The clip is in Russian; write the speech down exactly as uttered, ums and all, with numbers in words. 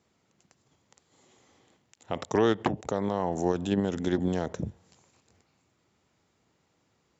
открой ютуб канал владимир грибняк